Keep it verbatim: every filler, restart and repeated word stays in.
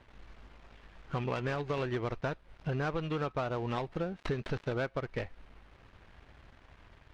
Amb l'anhel de la llibertat, anaven d'una part a una altra sense saber per què.